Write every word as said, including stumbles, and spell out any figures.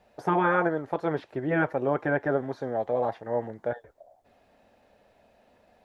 بس طبعا يعني من فترة مش كبيرة، فاللي هو كده كده الموسم يعتبر عشان هو منتهي.